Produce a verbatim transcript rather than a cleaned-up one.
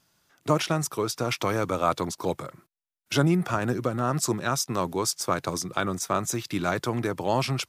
Deutschlands größter Steuerberatungsgruppe. Janine Peine übernahm zum ersten August zweitausendeinundzwanzig die Leitung der Branchen